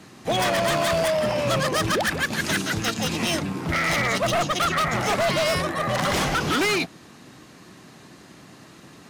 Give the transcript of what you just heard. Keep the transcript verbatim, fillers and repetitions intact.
Leap!